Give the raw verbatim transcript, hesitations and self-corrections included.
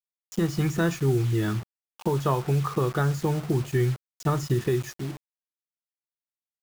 建兴三十五年，后赵攻克甘松护军，将其废除。